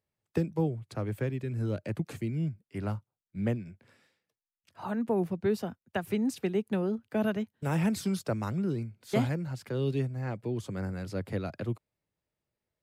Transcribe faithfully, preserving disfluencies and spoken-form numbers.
Den bog tager vi fat i, den hedder Er du kvinden eller manden? Håndbog for bøsser. Der findes vel ikke noget? Gør der det? Nej, han synes, der manglede en. Så ja. Han har skrevet den her bog, som han altså kalder Er du